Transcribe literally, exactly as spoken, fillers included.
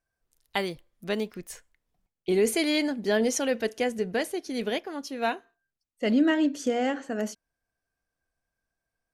Allez, bonne écoute. Hello Céline, bienvenue sur le podcast de Boss Équilibré, comment tu vas ? Salut Marie-Pierre, ça va super.